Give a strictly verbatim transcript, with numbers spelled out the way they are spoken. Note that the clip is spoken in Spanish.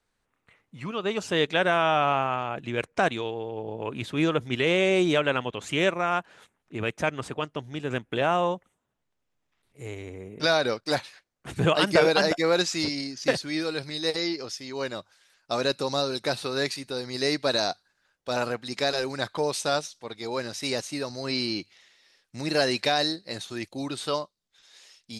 Y uno de ellos se declara libertario y su ídolo es Milei y habla en la motosierra y va a echar no sé cuántos miles de empleados. eh, Claro, claro. pero Hay que anda, ver, hay anda. que ver si, si su ídolo es Milei o si, bueno, habrá tomado el caso de éxito de Milei para, para replicar algunas cosas, porque, bueno, sí, ha sido muy, muy radical en su discurso